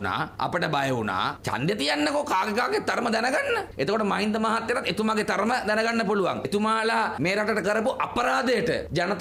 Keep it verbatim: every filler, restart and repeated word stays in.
අපට බය වුණා ඡන්දෙ තියන්නකෝ කාගේ කාගේ තරම දැනගන්න. එතකොට මහින්ද මහත්තයාට එතුමාගේ තරම දැනගන්න පුළුවන්. එතුමාලා මේ රටට කරපු අපරාධයට ජනතාව